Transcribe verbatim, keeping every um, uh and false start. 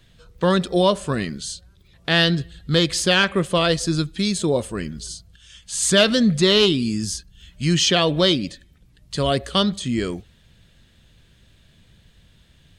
burnt offerings, and make sacrifices of peace offerings. Seven days you shall wait till I come to you.